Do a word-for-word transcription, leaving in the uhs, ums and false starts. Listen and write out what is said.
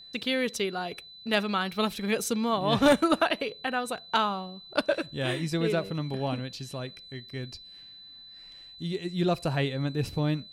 security, like, never mind, we'll have to go get some more. Yeah. Like, and I was like, oh. Yeah, he's always really? Up for number one, which is like a good... You, you love to hate him at this point.